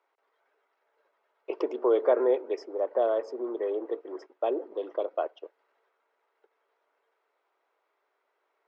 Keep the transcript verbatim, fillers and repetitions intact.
Este tipo de carne deshidratada es el ingrediente principal del carpaccio.